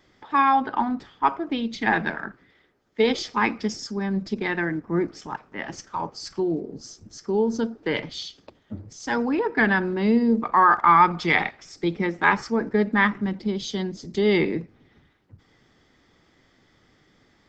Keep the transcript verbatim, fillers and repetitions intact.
piled on top of each other. Fish like to swim together in groups like this called schools, schools of fish. So we are going to move our objects because that's what good mathematicians do.